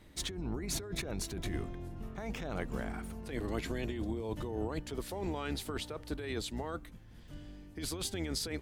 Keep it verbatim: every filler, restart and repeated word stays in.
Research Institute. Hank Hanegraaff. Thank you very much, Randy. We'll go right to the phone lines. First up today is Mark. He's listening in Saint